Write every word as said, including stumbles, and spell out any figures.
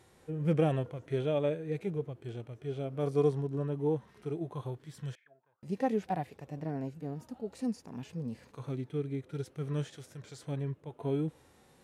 Wybrano papieża, ale jakiego papieża? Papieża bardzo rozmodlonego, który ukochał Pismo Święte. Wikariusz parafii katedralnej w Białymstoku, ksiądz Tomasz Mnich. Kocha liturgię, który z pewnością z tym przesłaniem pokoju